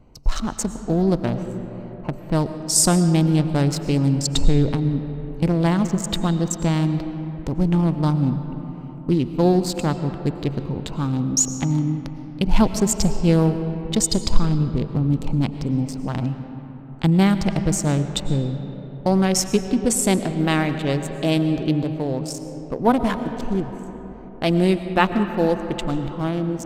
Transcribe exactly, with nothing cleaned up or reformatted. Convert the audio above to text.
Parts of all of us have felt so many of those feelings too, and it allows us to understand that we're not alone. We've all struggled with difficult times, and it helps us to heal just a tiny bit when we connect in this way. And now to episode two. Almost fifty percent of marriages end in divorce, but what about the kids? They move back and forth between homes,